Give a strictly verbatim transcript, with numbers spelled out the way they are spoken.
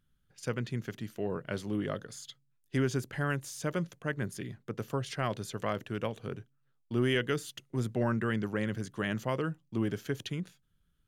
seventeen fifty-four, as Louis Auguste. He was his parents' seventh pregnancy, but the first child to survive to adulthood. Louis Auguste was born during the reign of his grandfather, Louis the fifteenth.